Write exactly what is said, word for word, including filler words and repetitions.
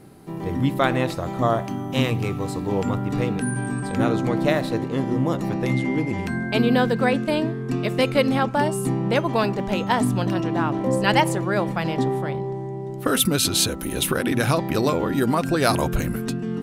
They refinanced our car and gave us a lower monthly payment. So now there's more cash at the end of the month for things we really need. And you know the great thing? If they couldn't help us, they were going to pay us one hundred dollars. Now that's a real financial friend. First Mississippi is ready to help you lower your monthly auto payment.